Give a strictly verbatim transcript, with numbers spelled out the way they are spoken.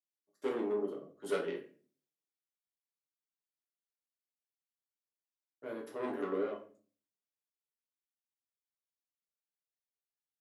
그대로 있는 거죠. 그 자리에. 아니, 저는 별로예요.